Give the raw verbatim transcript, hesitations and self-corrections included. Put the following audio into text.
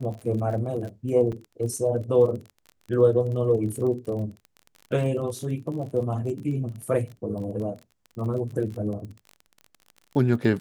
como quemarme la piel, ese ardor, luego no lo disfruto, pero soy como que más de clima fresco, la verdad. No me gusta el calor. Coño, qué,